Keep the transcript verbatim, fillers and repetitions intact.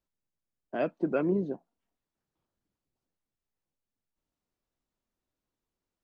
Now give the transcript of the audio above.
هي بتبقى ميزة.